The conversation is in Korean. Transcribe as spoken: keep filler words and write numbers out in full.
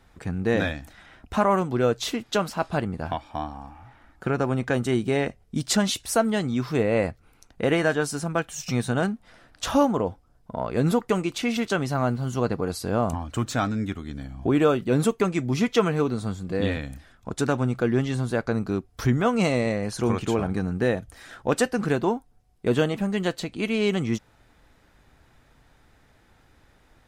했는데 네. 팔월은 무려 칠 점 사팔입니다. 아하. 그러다 보니까 이제 이게 이천십삼 년 이후에 엘에이 다저스 선발 투수 중에서는 처음으로 어, 연속 경기 칠 실점 이상한 선수가 돼버렸어요. 아, 좋지 않은 기록이네요. 오히려 연속 경기 무실점을 해오던 선수인데 예. 어쩌다 보니까 류현진 선수 약간은 그 불명예스러운 그렇죠. 기록을 남겼는데 어쨌든 그래도 여전히 평균 자책 일 위는 유지.